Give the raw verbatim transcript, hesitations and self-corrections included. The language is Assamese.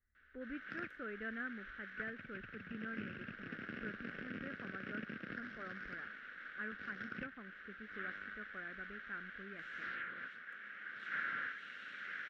পবিত্ৰ চৈয়দনা মুফাজ্জাল চৈফুদ্দিনৰ নিৰ্দেশনাত প্ৰতিষ্ঠানটোৱে সমাজৰ শিক্ষণ পৰম্পৰা আৰু সাহিত্য সংস্কৃতি সুৰক্ষিত কৰাৰ বাবে কাম কৰি আছে।